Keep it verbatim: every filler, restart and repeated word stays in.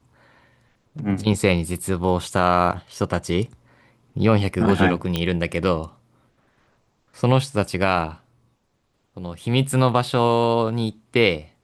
うん。人生に絶望した人たち、456はいはい。人いるんだけど、その人たちが、その秘密の場所に行って、